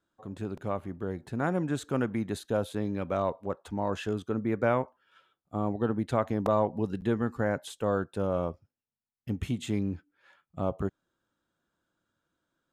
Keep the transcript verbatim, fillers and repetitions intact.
Welcome to the coffee break. Tonight I'm just going to be discussing about what tomorrow's show is going to be about. Uh, we're going to be talking about, will the Democrats start uh, impeaching uh,